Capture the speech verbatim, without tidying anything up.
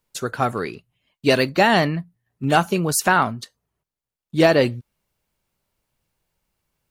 recovery. Yet again, nothing was found. Yet again,